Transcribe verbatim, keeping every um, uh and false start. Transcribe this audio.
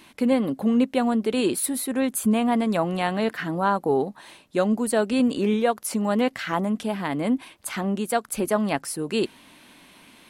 그는 공립병원들이 수술을 진행하는 역량을 강화하고 영구적인 인력 증원을 가능케 하는 장기적 재정 약속이